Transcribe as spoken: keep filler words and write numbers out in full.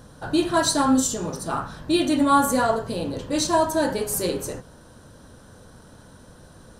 bir haşlanmış yumurta, bir dilim az yağlı peynir, beş altı adet zeytin.